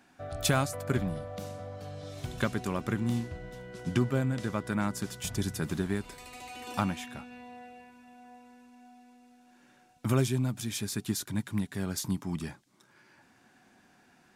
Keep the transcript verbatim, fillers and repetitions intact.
Část první. Kapitola první. Duben devatenáct set čtyřicet devět. Anežka. V leže na břiše se tiskne k měkké lesní půdě.